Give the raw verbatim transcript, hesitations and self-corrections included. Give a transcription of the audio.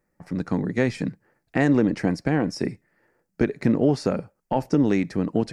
from the congregation and limit transparency, but it can also often lead to an